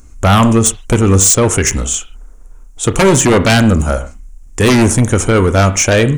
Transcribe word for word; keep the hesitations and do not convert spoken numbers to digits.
boundless, pitiless selfishness. Suppose you abandon her. Dare you think of her without shame?